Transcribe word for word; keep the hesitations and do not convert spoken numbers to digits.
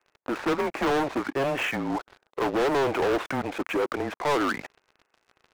The seven kilns of Enshu are well known to all students of Japanese pottery.